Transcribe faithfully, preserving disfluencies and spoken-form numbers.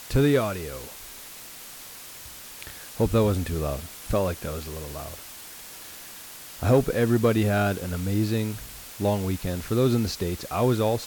to the audio. Hope that wasn't too loud. Felt like that was a little loud. I hope everybody had an amazing long weekend. For those in the States, I was also